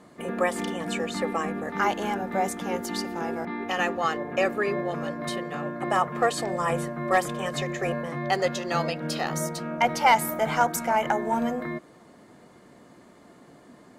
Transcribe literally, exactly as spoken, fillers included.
a breast cancer survivor. I am a breast cancer survivor. And I want every woman to know about personalized breast cancer treatment and the genomic test. A test that helps guide a woman